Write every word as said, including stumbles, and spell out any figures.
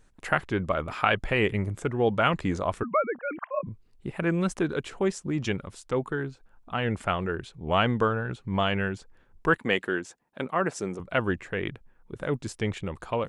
Attracted by the high pay and considerable bounties offered by the gun club, he had enlisted a choice legion of stokers, iron founders, lime burners, miners, brickmakers, and artisans of every trade, without distinction of color.